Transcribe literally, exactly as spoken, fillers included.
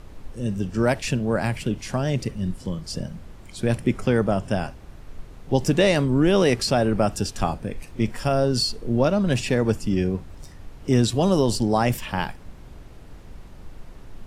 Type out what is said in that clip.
the direction we're actually trying to influence in. So we have to be clear about that. Well, today I'm really excited about this topic because what I'm going to share with you is one of those life hacks